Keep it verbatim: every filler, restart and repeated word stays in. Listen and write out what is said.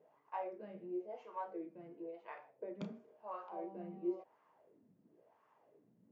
I reply in English then she want to reply in English right pressure her to reply in English